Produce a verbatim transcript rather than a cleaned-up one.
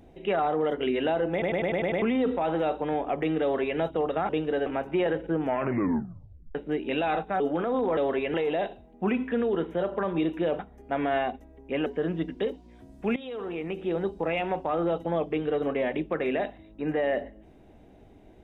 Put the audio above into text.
ஆர்வலர்கள் எல்லாருமே புலியை பாதுகாக்கணும் அப்படிங்கிற ஒரு எண்ணத்தோட தான் அப்படிங்கறது மத்திய அரசு மாநில அரசு எல்லா அரசாங்க உணவோட ஒரு எல்லையில புலிக்குன்னு ஒரு சிறப்பிடம் இருக்கு நம்ம எல்லாம் தெரிஞ்சுக்கிட்டு புலியோட எண்ணிக்கையை வந்து குறையாம பாதுகாக்கணும் அப்படிங்கறதனுடைய அடிப்படையில இந்த